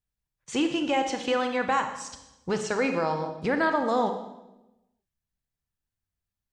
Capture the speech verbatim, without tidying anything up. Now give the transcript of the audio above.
so you can get to feeling your best. With Cerebral, you're not alone.